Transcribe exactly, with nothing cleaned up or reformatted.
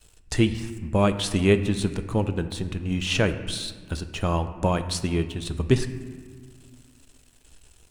Teeth bites the edges of the continents into new shapes as a child bites the edges of a biscuit.